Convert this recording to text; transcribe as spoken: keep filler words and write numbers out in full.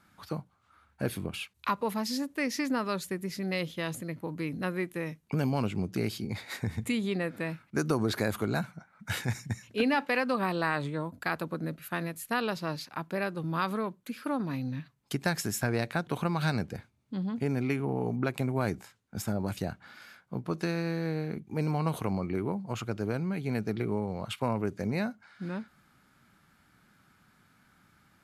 οκτώ. Έφηβος. Αποφασίσατε εσείς να δώσετε τη συνέχεια στην εκπομπή, να δείτε. Ναι, μόνος μου, τι έχει. Τι γίνεται. Δεν το βρίσκα εύκολα. Είναι απέραντο γαλάζιο κάτω από την επιφάνεια της θάλασσας, απέραντο μαύρο. Τι χρώμα είναι? Κοιτάξτε, σταδιακά το χρώμα χάνεται. Mm-hmm. Είναι λίγο black and white στα βαθιά. Οπότε είναι μονόχρωμο λίγο. Όσο κατεβαίνουμε, γίνεται λίγο ασπρόμαυρη ταινία. Ναι.